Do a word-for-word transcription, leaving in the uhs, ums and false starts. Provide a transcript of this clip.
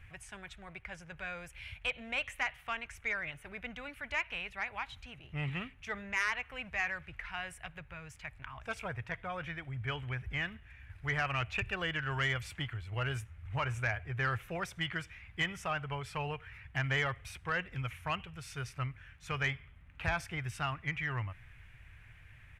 It's so much more because of the bows. It makes that fun experience that we've been doing for decades, right? Watching T V. Mm-hmm. Dramatically better because of the Bose technology. That's right. The technology that we build within, we have an articulated array of speakers. What is what is that? There are four speakers inside the Bose Solo, and they are spread in the front of the system, so they cascade the sound into your room.